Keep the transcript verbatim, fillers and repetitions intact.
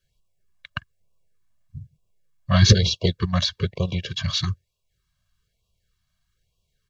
Ouais, ça, ça peut être pas mal, ça peut être bien du tout de faire ça.